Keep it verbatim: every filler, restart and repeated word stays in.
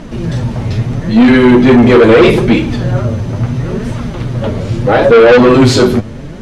You didn't give an eighth beat, right? The all elusive